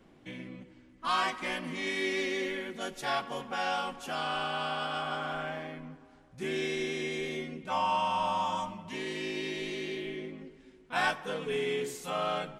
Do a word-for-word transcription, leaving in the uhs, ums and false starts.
I can hear the chapel bell chime, ding dong ding, at the Lisa